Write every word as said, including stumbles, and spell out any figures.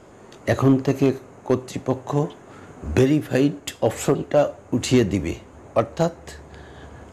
এখন থেকে কর্তৃপক্ষ ভেরিফাইড অপশনটা উঠিয়ে দিবে, অর্থাৎ